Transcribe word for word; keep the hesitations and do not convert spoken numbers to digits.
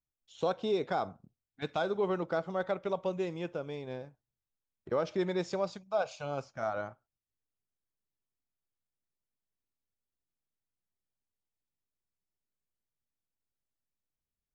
Só que, cara, metade do governo do cara foi marcado pela pandemia também, né? Eu acho que ele merecia uma segunda chance, cara.